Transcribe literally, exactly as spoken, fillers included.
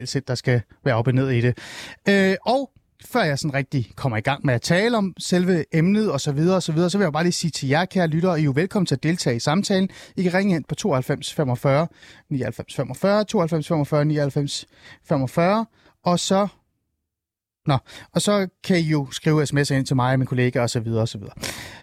regelsæt, der skal være op og ned i det. Øh, og før jeg sådan rigtig kommer i gang med at tale om selve emnet og så videre og så videre, så vil jeg bare lige sige til jer, kære lyttere, I er jo velkommen til at deltage i samtalen. I kan ringe ind på tooghalvfems femogfyrre nioghalvfems femogfyrre, tooghalvfems femogfyrre nioghalvfems femogfyrre, og så Nå, og så kan I jo skrive sms'er ind til mig og min kollega og så videre og så videre.